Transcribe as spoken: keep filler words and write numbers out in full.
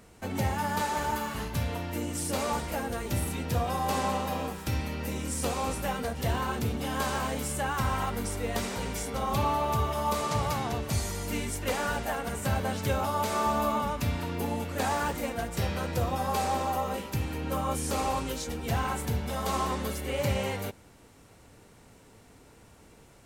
Ты соткана из цветов, ты создана для меня из самых светлых снов. Ты спрятана за дождем, украдена темнотой, но солнечным ясным днем мы встретимся.